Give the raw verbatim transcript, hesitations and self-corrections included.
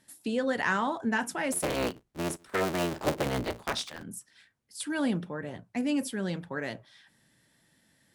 feel it out. And that's why I say these probing, open-ended questions. It's really important. I think it's really important.